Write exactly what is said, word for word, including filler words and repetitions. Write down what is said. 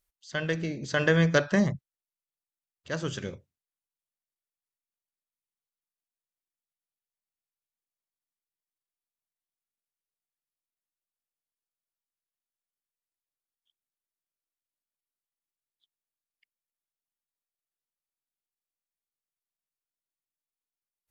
Sunday की Sunday में करते हैं, क्या सोच रहे हो?